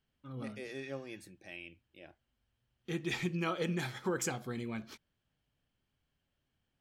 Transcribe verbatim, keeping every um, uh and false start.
Oh, Ilian's in pain. Yeah. It no, it never works out for anyone.